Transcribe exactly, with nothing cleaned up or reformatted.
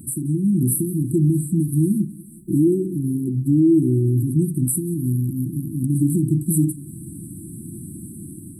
vraiment de faire un peu de mouvement et euh, de euh, revenir comme ça à un rendez-vous un peu plus vite.